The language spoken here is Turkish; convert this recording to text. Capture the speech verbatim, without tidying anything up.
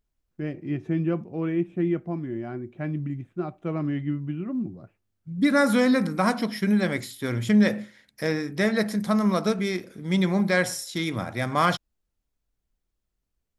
Ve yeterince oraya şey yapamıyor, yani kendi bilgisini aktaramıyor gibi bir durum mu var? Biraz öyle de daha çok şunu demek istiyorum. Şimdi e, devletin tanımladığı bir minimum ders şeyi var. Yani maaş